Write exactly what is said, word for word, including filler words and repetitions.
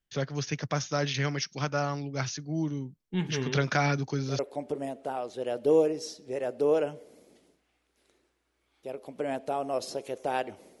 Será que você tem capacidade de realmente guardar um lugar seguro, uhum. tipo, trancado, coisas assim? Quero cumprimentar os vereadores, vereadora. Quero cumprimentar o nosso secretário